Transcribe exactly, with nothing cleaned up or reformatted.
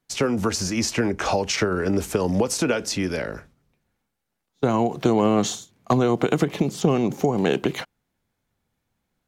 Western versus Eastern culture in the film. What stood out to you there? So there was a little bit of a concern for me because